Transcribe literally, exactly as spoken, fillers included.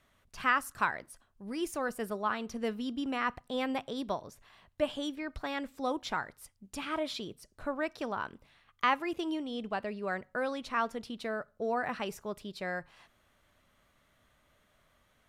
Task cards, resources aligned to the V B map and the A B L S, behavior plan flowcharts, data sheets, curriculum, everything you need, whether you are an early childhood teacher or a high school teacher.